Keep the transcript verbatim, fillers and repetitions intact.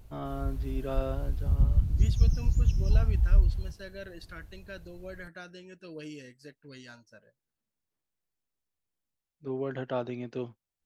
हाँ जी राजा। बीच में तुम कुछ बोला भी था, उसमें से अगर स्टार्टिंग का दो वर्ड हटा देंगे तो वही है, एग्जैक्ट वही आंसर है। दो वर्ड हटा देंगे तो